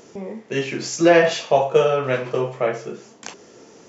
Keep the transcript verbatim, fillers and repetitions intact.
they should slash hawker rental prices